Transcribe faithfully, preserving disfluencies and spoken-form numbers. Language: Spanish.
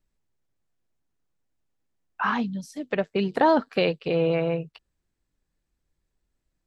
Ay, no sé, pero filtrados que, que,